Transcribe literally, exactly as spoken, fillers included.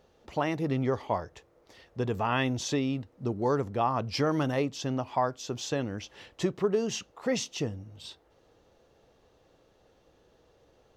planted in your heart. The divine seed, the Word of God, germinates in the hearts of sinners to produce Christians.